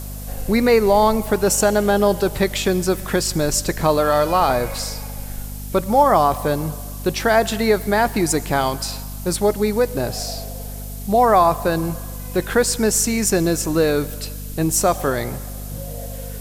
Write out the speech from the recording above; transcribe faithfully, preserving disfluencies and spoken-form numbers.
We may long for the sentimental depictions of Christmas to color our lives, but more often, the tragedy of Matthew's account is what we witness. More often, the Christmas season is lived in suffering.